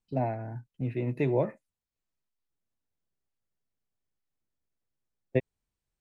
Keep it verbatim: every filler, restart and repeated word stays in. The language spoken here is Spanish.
la Infinity War.